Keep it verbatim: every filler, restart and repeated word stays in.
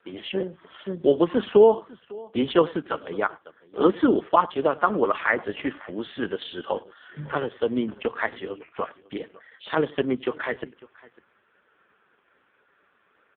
灵修，我不是说灵修是怎么样，而是我发觉到，当我的孩子去服侍的时候，他的生命就开始有转变，他的生命就开始